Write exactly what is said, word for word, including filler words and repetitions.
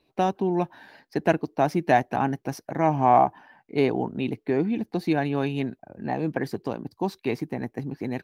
saattaa tulla. Se tarkoittaa sitä, että annettaisiin rahaa E U niille köyhille tosiaan, joihin nämä ympäristötoimet koskee siten, että esimerkiksi